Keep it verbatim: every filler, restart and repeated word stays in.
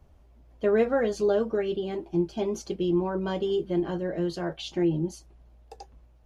The river is low gradient and tends to be more muddy than other Ozark streams.